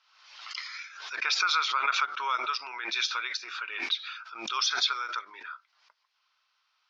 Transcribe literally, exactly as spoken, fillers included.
Aquestes es van efectuar en dos moments històrics diferents, ambdós sense determinar.